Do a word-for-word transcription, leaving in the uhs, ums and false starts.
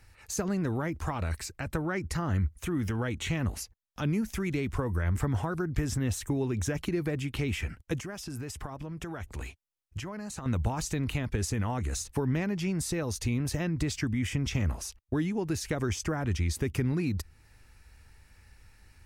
Selling the right products at the right time through the right channels. A new three-day program from Harvard Business School Executive Education addresses this problem directly. Join us on the Boston campus in August for Managing Sales Teams and Distribution Channels, where you will discover strategies that can lead